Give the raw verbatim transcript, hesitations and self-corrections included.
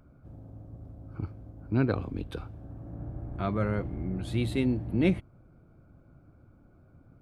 Nedalo mi to. Aber Sie sind nicht